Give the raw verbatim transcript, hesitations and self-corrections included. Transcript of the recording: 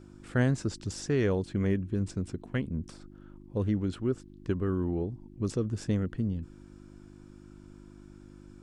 Francis de Sales, who made Vincent's acquaintance while he was with de Bérulle, was of the same opinion.